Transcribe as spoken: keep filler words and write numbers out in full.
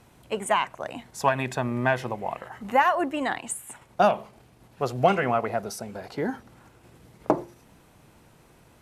Exactly. So I need to measure the water. That would be nice. Oh, I was wondering why we had this thing back here.